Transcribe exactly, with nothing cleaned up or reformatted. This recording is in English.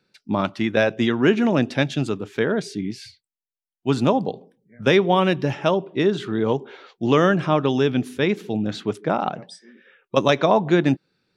Monty, that the original intentions of the Pharisees was noble. Yeah. They wanted to help Israel learn how to live in faithfulness with God. Absolutely. But like all good intentions,